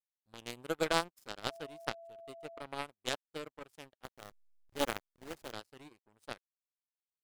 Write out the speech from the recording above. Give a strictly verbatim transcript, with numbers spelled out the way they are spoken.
मनेन्द्रगडांत सरासरी साक्षरतेचें प्रमाण ब्यात्तर पर्सेंट आसा, जे राष्ट्रीय सरासरी एकुणसाठ.